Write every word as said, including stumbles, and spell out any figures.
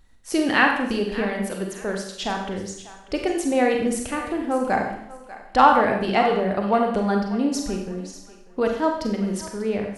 Soon after the appearance of its first chapters, Dickens married Miss Catherine Hogarth, daughter of the editor of one of the London newspapers, who had helped him in his career.